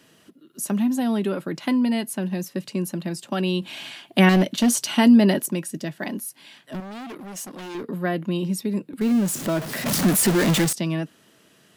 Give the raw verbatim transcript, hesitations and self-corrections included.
Sometimes I only do it for ten minutes, sometimes fifteen, sometimes twenty, and just ten minutes makes a difference. Omid recently read me, he's reading reading this book, and it's super interesting, and